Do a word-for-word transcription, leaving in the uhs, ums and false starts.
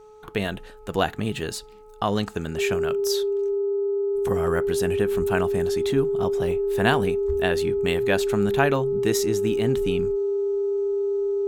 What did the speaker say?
band, the Black Mages. I'll link them in the show notes. For our representative from Final Fantasy two, I'll play Finale. As you may have guessed from the title, this is the end theme.